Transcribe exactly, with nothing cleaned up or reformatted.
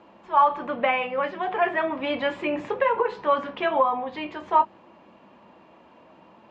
Pessoal, tudo bem? Hoje eu vou trazer um vídeo assim super gostoso que eu amo. Gente, eu sou